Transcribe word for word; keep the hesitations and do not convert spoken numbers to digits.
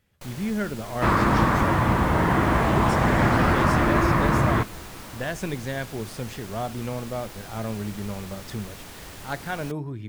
Have you heard of the artificial that's, that's like that's an example of some shit Rob be knowing about that I don't really be knowing about too much. I kind of knew who he